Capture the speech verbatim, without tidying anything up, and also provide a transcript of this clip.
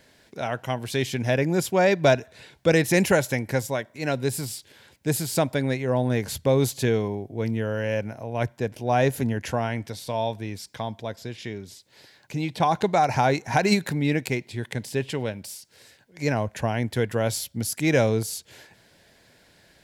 our conversation heading this way, but but it's interesting because, like, you know, this is this is something that you're only exposed to when you're in elected life and you're trying to solve these complex issues. Can you talk about how how do you communicate to your constituents, you know, trying to address mosquitoes?